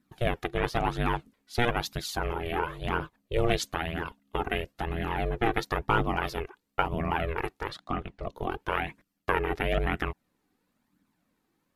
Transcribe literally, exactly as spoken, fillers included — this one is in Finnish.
Että kyllä sellaisia selvästi sanoja ja julistajia on riittänyt, ja ei me pelkästään Paavolaisen avulla ymmärrettäisi kolmekymmentälukua tai, tai näitä ilmiöitä.